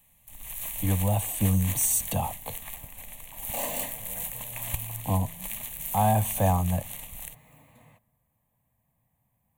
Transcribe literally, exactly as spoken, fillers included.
you're left feeling stuck. Well, I have found that